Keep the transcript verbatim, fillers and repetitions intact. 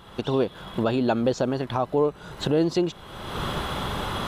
हुए। वहीं लंबे समय से ठाकुर सुरेंद्र सिंह